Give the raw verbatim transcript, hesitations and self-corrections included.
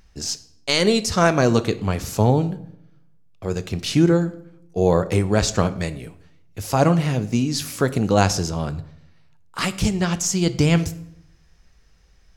is anytime I look at my phone or the computer or a restaurant menu, if I don't have these frickin' glasses on, I cannot see a damn thing.